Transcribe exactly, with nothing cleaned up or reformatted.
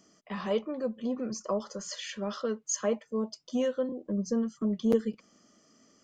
Erhalten geblieben ist auch das schwache Zeitwort "gieren" im Sinne von gierig.